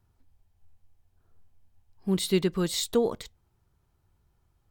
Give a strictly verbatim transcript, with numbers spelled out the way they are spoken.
Hun stødte på et stort